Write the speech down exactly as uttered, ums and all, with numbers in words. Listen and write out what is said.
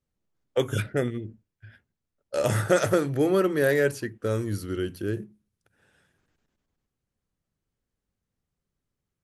O kadar. Boomer'ım ya gerçekten yüz bir okey.